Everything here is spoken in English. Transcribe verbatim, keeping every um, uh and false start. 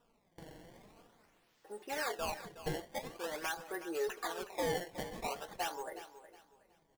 Computer adoption is typically a mass-produced and recorded form assembly.